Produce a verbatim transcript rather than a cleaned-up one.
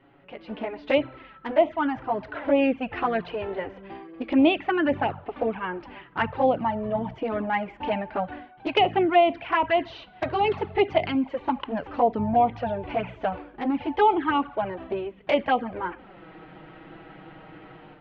Kitchen Chemistry, and this one is called Crazy Colour Changes. You can make some of this up beforehand. I call it my naughty or nice chemical. You get some red cabbage. We're going to put it into something that's called a mortar and pestle, and if you don't have one of these, it doesn't matter.